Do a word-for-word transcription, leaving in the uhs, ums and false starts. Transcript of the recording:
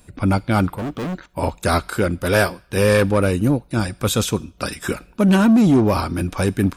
พนักงานของตนออกจากเขื่อนไปแล้วแต่บ่ได้โยกย้ายประชาชนไต่เขื่อนปัญหามีอยู่ว่าแม่นไผเป็น